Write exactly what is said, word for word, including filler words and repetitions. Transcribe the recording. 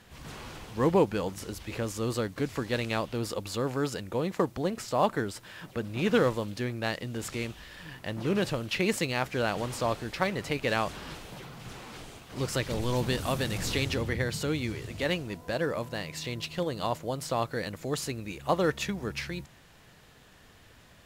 Robo builds is because those are good for getting out those observers and going for Blink Stalkers, but neither of them doing that in this game. And Lunatone chasing after that one Stalker, trying to take it out. Looks like a little bit of an exchange over here. Soyu getting the better of that exchange, killing off one Stalker and forcing the other to retreat.